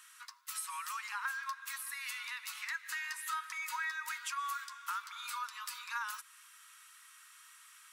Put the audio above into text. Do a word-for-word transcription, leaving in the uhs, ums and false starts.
Solo hay algo que sigue vigente, su amigo el Huichol, amigo de amigas.